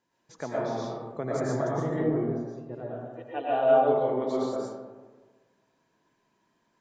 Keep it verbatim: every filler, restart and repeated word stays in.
Escamas, con escamas triangulares, ligeramente aladas o rugosas.